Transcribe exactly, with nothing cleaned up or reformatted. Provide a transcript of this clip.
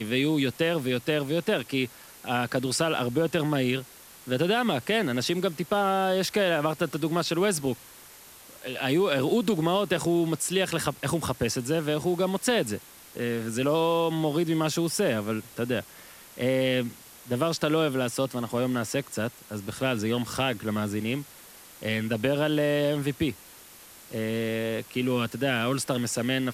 ויהיו יותר ויותר ויותר, כי הכדורסל הרבה יותר מהיר, ואתה יודע מה, כן, אנשים גם טיפה, יש כאלה, עברת את הדוגמה של ווסטברוק, היו, הראו דוגמאות איך הוא מצליח, לח... איך הוא מחפש את זה, ואיך הוא גם מוצא את זה. וזה לא מוריד ממה שהוא עושה, אבל אתה יודע. דבר שאתה לא אוהב לעשות, ואנחנו היום נעשה קצת, אז בכלל זה יום חג למאזינים, נדבר על אם וי פי. כאילו, אתה יודע, האולסטאר מסמן